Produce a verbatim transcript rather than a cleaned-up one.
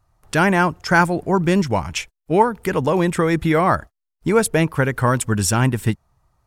Dine out, travel, or binge watch. Or get a low intro A P R. U S Bank credit cards were designed to fit